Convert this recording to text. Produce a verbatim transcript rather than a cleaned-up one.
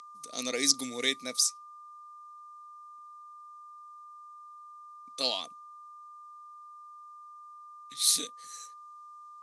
انا رئيس جمهورية نفسي طبعا.